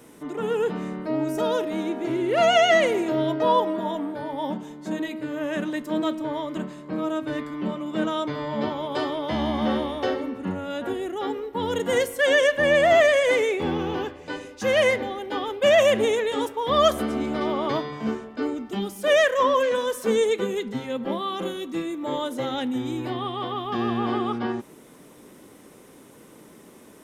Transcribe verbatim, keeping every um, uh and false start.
Vous arriviez, oh bon moment, je n'ai guère le temps d'attendre, car avec mon nouvel amant, près du rempart de Séville, j'ai mon ami Lilias Postia, nous danserons le sigue boire du Manzanilla.